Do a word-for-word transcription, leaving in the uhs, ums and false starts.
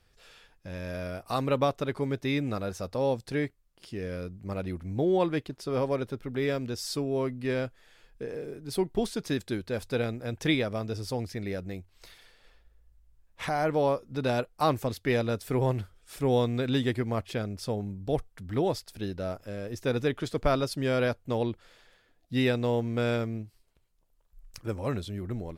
Eh, Amrabat hade kommit in, han hade satt avtryck, eh, man hade gjort mål, vilket så har varit ett problem. Det såg, eh, det såg positivt ut efter en, en trevande säsongsinledning. Här var det där anfallsspelet från, från ligacupmatchen som bortblåst, Frida. Eh, istället är det Crystal Palace som gör ett noll genom... Eh, vem var det nu som gjorde mål?